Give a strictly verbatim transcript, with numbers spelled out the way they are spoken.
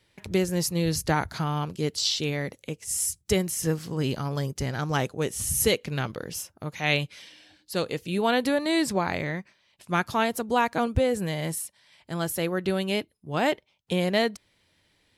business news dot com gets shared extensively on LinkedIn. I'm like with sick numbers. Okay. So if you want to do a newswire, if my client's a Black owned business, and let's say we're doing it, what? In a